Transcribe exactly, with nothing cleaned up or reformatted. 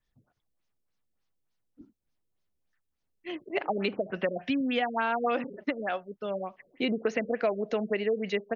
Ho iniziato terapia, ho avuto io dico sempre che ho avuto un periodo di gestazione